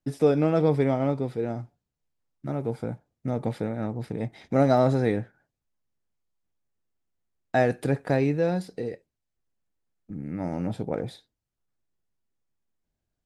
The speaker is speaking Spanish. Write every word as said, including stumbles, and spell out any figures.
Esto no lo confirma, no lo confirma. No lo confirma. No lo confirma, no lo confirma. Bueno, venga, vamos a seguir. A ver, tres caídas. eh, No, no sé cuál es.